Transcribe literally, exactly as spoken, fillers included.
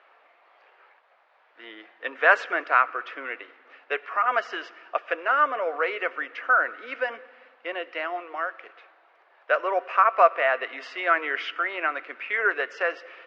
The investment opportunity that promises a phenomenal rate of return, even in a down market. That little pop-up ad that you see on your screen on the computer that says,